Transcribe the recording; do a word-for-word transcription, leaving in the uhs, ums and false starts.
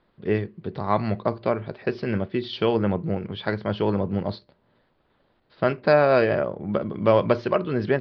بايه بتعمق اكتر، هتحس ان مفيش شغل مضمون، مفيش حاجه اسمها شغل مضمون اصلا. فانت ب- ب- بس برضو نسبيا